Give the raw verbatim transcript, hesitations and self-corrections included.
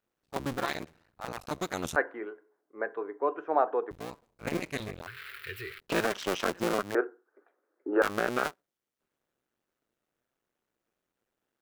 Kobe Bryant, αλλά αυτό που έκανε ο Σακίλ με το δικό του σωματότυπο δεν είναι και λίγα. Έτσι. Κοίταξε ο Σακίλ για μένα